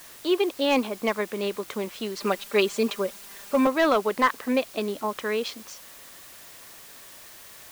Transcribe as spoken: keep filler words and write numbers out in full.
Even Anne had never been able to infuse much grace into it, for Marilla would not permit any alterations.